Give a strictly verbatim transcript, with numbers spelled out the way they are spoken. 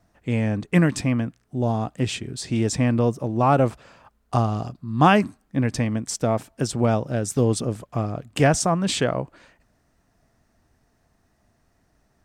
and entertainment law issues. He has handled a lot of uh, my entertainment stuff as well as those of uh, guests on the show.